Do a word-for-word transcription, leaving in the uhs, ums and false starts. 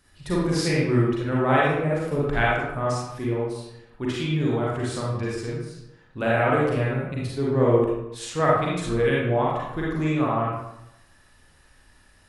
He took the same route, and arriving at a footpath across the fields, which he knew after some distance, led out again into the road, struck into it, and walked quickly on.